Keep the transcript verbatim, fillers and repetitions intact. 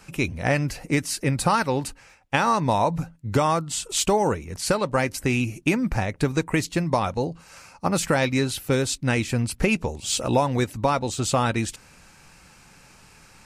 And it's entitled Our Mob, God's Story. It celebrates the impact of the Christian Bible on Australia's First Nations peoples, along with Bible Society's